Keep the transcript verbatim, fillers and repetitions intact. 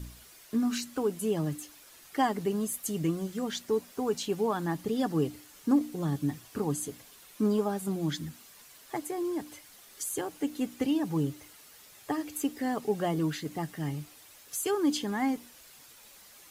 Но что делать? Как донести до нее, что то, чего она требует, ну ладно, просит, невозможно. Хотя нет, все-таки требует. Тактика у Галюши такая. Все начинает